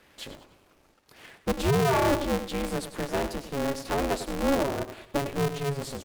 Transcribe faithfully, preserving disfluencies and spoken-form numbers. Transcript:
The genealogy Jesus presented here is telling us more than who Jesus'